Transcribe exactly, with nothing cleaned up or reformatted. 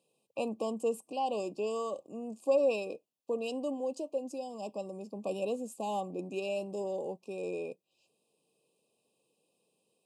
Entonces, claro, yo mm, fue poniendo mucha atención a cuando mis compañeros estaban vendiendo o que